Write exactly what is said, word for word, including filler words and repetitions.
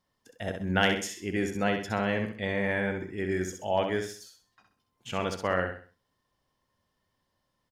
at night. It is nighttime, and it is August. Sean Esquire,